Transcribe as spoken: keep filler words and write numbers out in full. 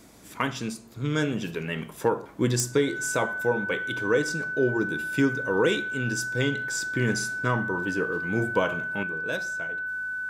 Functions to manage dynamic form. We display subform by iterating over the field array and displaying experience number with a remove button on the left side.